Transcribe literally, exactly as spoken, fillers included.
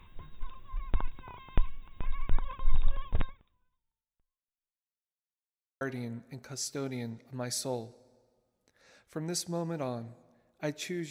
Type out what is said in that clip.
Guardian and custodian of my soul. From this moment on, I choose